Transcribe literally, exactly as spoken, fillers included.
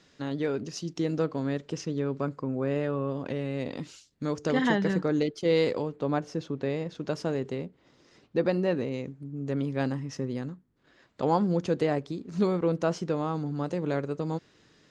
Nah, yo, yo sí tiendo a comer, qué sé yo, pan con huevo. eh, me gusta mucho el café Claro. con leche o tomarse su té, su taza de té. Depende de, de mis ganas ese día, ¿no? Tomamos mucho té aquí. Tú me preguntabas si tomábamos mate, pues la verdad tomamos.